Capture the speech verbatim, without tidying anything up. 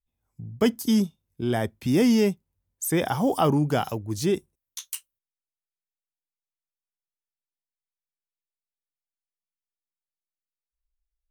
baƙi lafiyayye sai a hau a ruga a guje.